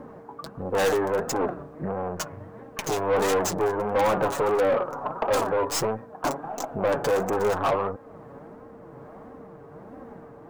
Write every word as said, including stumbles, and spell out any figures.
That is the truth. Um, don't worry, this is not a full uh, unboxing, but uh, this is how